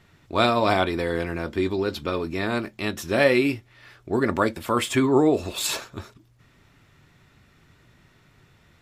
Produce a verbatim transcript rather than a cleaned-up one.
Well, howdy there, Internet people. It's Bo again, and today we're going to break the first two rules.